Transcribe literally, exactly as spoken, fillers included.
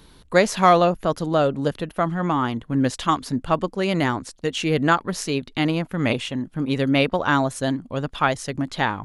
Grace Harlow felt a load lifted from her mind when Miz Thompson publicly announced that she had not received any information from either Mabel Allison or the Pi Sigma Tau.